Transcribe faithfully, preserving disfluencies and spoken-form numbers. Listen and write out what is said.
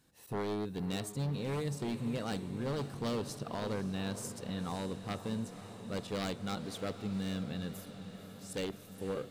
through the nesting area, so you can get like really close to all their nests and all the puffins, but you're like not disrupting them, and it's safe for